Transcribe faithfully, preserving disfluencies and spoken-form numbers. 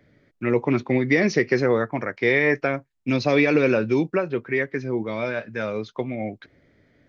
No lo conozco muy bien, sé que se juega con raqueta, no sabía lo de las duplas, yo creía que se jugaba de, de a dos como